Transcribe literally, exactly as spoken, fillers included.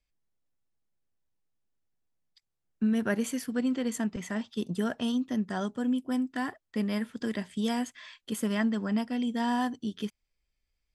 Me parece súper interesante, ¿sabes? Que yo he intentado por mi cuenta tener fotografías que se vean de buena calidad y que